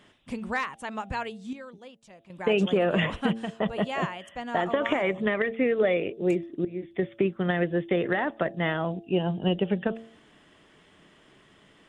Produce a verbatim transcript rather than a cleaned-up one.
congrats. I'm about a year late to congratulate Thank you. you. But yeah, it's been a That's a okay. Lot. It's never too late. We we used to speak when I was a state rep, but now, you know, in a different company.